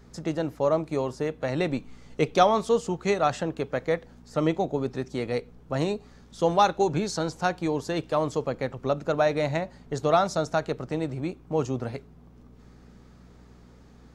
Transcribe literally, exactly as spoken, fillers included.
Citizen forum की ओर से पहले भी इक्यावन सौ सूखे राशन के पैकेट श्रमिकों को वितरित किए गए। वहीं सोमवार को भी संस्था की ओर से इक्यावन सौ पैकेट उपलब्ध करवाए गए हैं। इस दौरान संस्था के प्रतिनिधि भी मौजूद रहे।